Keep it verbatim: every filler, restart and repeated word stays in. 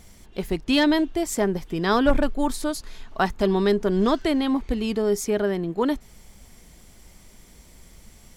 Efectivamente, se han destinado los recursos. Hasta el momento no tenemos peligro de cierre de ninguna